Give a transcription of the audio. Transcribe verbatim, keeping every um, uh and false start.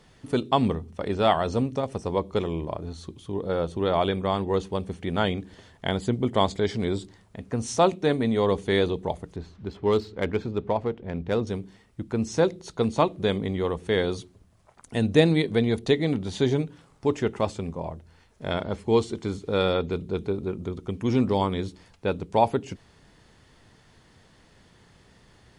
Fill अम्र फ़इज़ा अज़मता फ़तवक्कल Allah. Surah Al Imran, verse one fifty-nine, and a simple translation is, and consult them in your affairs, O Prophet. This, this verse addresses the Prophet and tells him, you consult consult them in your affairs, and then we, when you have taken a decision, put your trust in God. Uh, of course, it is uh, the, the, the, the, the conclusion drawn is that the Prophet should